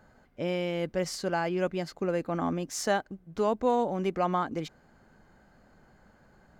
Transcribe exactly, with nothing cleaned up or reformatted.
eh, presso la European School of Economics dopo un diploma del